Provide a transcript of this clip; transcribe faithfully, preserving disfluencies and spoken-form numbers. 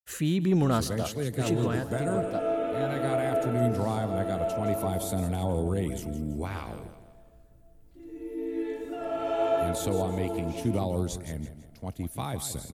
फी B म्हूण आसता अशी गोंयांत ती करता. And I got afternoon drive and I got a twenty-five cent an hour raise. Wow. And so I'm making two dollars and twenty-five cents.